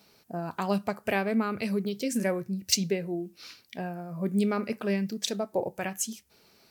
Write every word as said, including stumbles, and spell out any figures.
Ale pak právě mám i hodně těch zdravotních příběhů. Hodně mám i klientů třeba po operacích.